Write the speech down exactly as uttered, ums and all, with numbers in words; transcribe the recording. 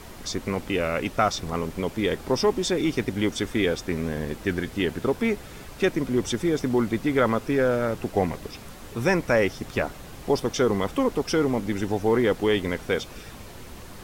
την οποία, η τάση μάλλον την οποία εκπροσώπησε, είχε την πλειοψηφία στην Κεντρική Επιτροπή και την πλειοψηφία στην πολιτική γραμματεία του κόμματος. Δεν τα έχει πια. Πώς το ξέρουμε αυτό? Το ξέρουμε από την ψηφοφορία που έγινε χθες